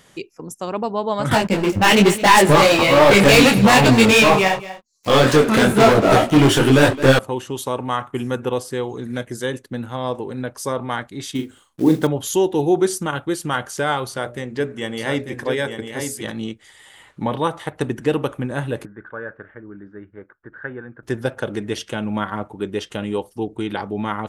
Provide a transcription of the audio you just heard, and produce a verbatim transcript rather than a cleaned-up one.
فمستغربه بابا مثلا كان بيسمعني بالساعه ازاي يعني كان جاي لي دماغه منين يعني اه جد كانت تحكي له شغلات تافهه وشو صار معك بالمدرسه وانك زعلت من هذا وانك صار معك اشي وانت مبسوط وهو بيسمعك بيسمعك ساعه وساعتين جد يعني هاي الذكريات يعني هاي يعني مرات حتى بتقربك من اهلك الذكريات الحلوه اللي زي هيك بتتخيل انت بتتذكر قديش كانوا معك وقديش كانوا ياخذوك ويلعبوا معك